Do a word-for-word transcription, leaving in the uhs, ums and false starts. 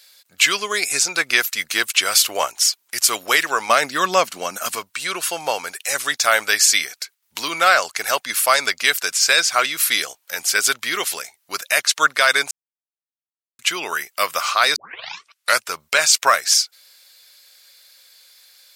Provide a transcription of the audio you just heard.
Jewelry isn't a gift you give just once. It's a way to remind your loved one of a beautiful moment every time they see it. Blue Nile can help you find the gift that says how you feel and says it beautifully with expert guidance. Jewelry of the highest at the best price.